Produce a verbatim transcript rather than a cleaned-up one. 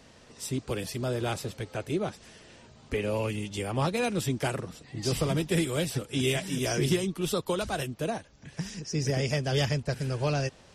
Sí, por encima de las expectativas. Pero llegamos a quedarnos sin carros. Yo solamente digo eso. Y, y había sí. incluso cola para entrar. Sí, sí, hay gente, había gente haciendo cola. De...